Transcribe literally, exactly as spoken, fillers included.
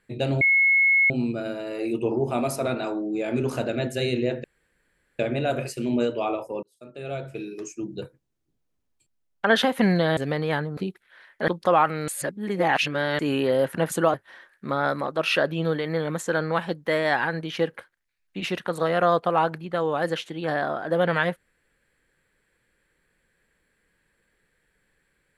انهم يضروها مثلا او يعملوا خدمات زي اللي هي بتعملها، بحيث ان هم يقضوا عليها خالص. فانت ايه رايك في الاسلوب ده؟ انا شايف ان زمان يعني دي طبعا ساب لي داعش ما في نفس الوقت ما ما اقدرش ادينه، لان انا مثلا واحد ده عندي شركه، في شركه صغيره طالعه جديده وعايز اشتريها، ادام انا معايا